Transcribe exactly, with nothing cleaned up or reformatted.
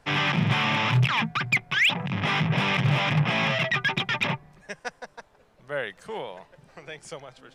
Very cool. Thanks so much for